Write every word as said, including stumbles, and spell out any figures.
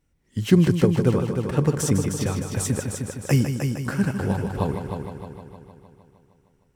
ꯌꯨꯝꯗ ꯇꯧꯒꯗꯕ ꯊꯕꯛꯁꯤꯡꯒꯤ ꯆꯥꯡ ꯑꯁꯤꯗ ꯑꯩ ꯈꯔ ꯑꯋꯥꯕ ꯐꯥꯎꯏ꯫